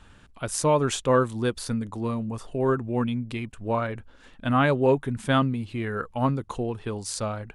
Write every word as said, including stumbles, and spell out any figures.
I saw their starved lips in the gloom with horrid warning gaped wide, and I awoke and found me here on the cold hill's side.